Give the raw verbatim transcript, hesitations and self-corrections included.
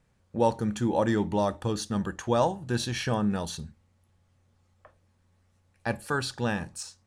Welcome to audio blog post number twelve. This is Sean Nelson. At first glance,